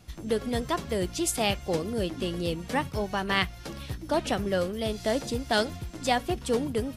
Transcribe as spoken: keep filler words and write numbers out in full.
được nâng cấp từ chiếc xe của người tiền nhiệm Barack Obama. Có trọng lượng lên tới chín tấn, cho phép chúng đứng